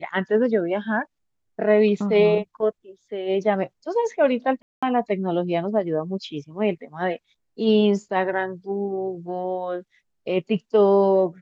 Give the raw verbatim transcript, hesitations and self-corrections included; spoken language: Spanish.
antes de yo viajar, Ujú. revisé, coticé, llamé. Tú sabes que ahorita el tema de la tecnología nos ayuda muchísimo y el tema de Instagram, Google, eh, TikTok.